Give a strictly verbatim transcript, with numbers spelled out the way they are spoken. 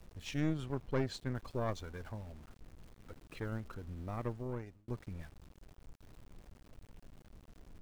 The shoes were placed in a closet at home, but Karen could not avoid looking at them.